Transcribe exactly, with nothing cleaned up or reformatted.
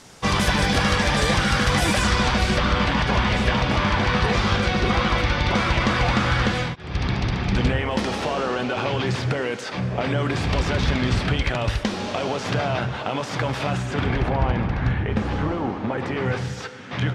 The name of the Father and the Holy Spirit, I know this possession you speak of. I was there, I must confess to the divine. It's true, my dearest.